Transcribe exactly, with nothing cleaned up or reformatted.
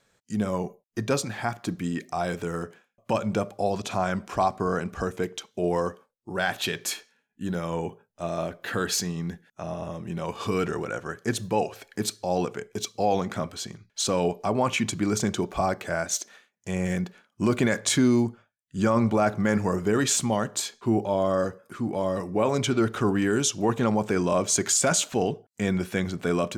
you know, it doesn't have to be either buttoned up all the time, proper and perfect, or ratchet, you know, uh, cursing, um, you know, hood or whatever. It's both. It's all of it. It's all encompassing. So I want you to be listening to a podcast and looking at two young Black men who are very smart, who are who are well into their careers, working on what they love, successful in the things that they love to